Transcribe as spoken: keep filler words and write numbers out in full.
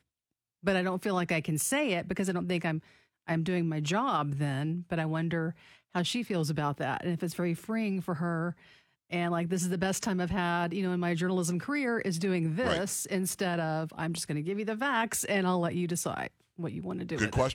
but I don't feel like I can say it because I don't think I'm I'm doing my job then. But I wonder how she feels about that, and if it's very freeing for her. And like, this is the best time I've had, you know, in my journalism career is doing this right. instead of I'm just going to give you the facts and I'll let you decide what you want to do. Good with question. It.